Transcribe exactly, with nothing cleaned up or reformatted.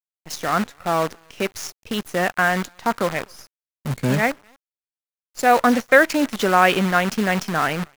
restaurant called Kip's Pizza and Taco House. Okay. okay. So on the thirteenth of July in nineteen ninety-nine,